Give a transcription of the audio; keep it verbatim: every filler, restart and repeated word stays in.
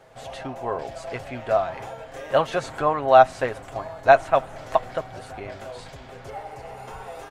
two worlds if you die. It'll just go to the last save point. That's how fucked up this game is.